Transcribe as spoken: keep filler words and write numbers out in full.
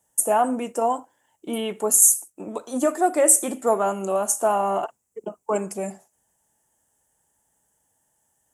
este ámbito y pues y yo creo que es ir probando hasta que lo encuentre.